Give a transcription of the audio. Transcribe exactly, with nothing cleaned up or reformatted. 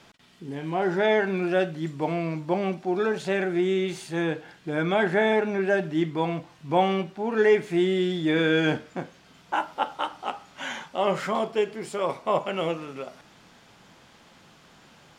Le major nous a dit bon, bon pour le service. Le major nous a dit bon, bon pour les filles. On chantait tout ça. Oh non,